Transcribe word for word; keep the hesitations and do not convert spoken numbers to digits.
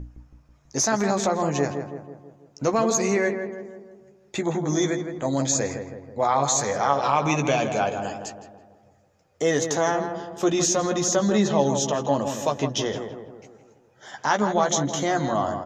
It's time for you to start going to jail. Nobody wants to hear it. People who believe it don't want to say it. Well, I'll say it. I'll, I'll be the bad guy tonight. It is time for these some of these some of these hoes to start going to fucking jail. I've been watching Cameron